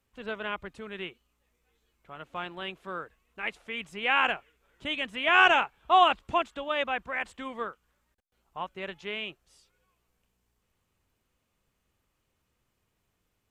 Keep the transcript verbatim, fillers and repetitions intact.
Does have an opportunity. Trying to find Langford. Nice feed, Ziada. Keegan Ziada. Oh, it's punched away by Brad Stuver. Off the head of James.